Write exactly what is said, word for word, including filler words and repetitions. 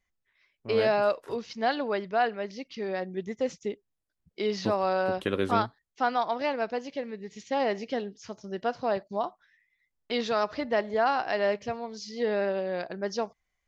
Et Ouais. euh, au final, Waiba, elle m'a dit qu'elle me détestait. Et Pour, genre, pour euh, quelle raison? enfin, enfin non, en vrai, elle m'a pas dit qu'elle me détestait, elle a dit qu'elle s'entendait pas trop avec moi. Et genre après, Dalia, elle a clairement dit, euh, elle m'a dit en